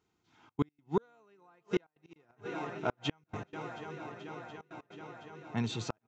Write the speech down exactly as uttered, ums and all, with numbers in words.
We really like the idea of jumping, jump, jump, jump, jump, jump, jump, and it's just like,